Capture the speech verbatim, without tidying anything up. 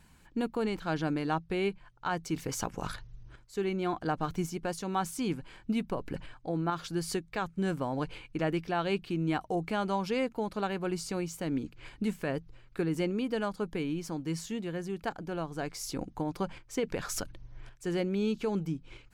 ne connaîtra jamais la paix, a-t-il fait savoir, soulignant la participation massive du peuple aux marches de ce quatre novembre. Il a déclaré qu'il n'y a aucun danger contre la révolution islamique, du fait que les ennemis de notre pays sont déçus du résultat de leurs actions contre ces personnes. Ces ennemis qui ont dit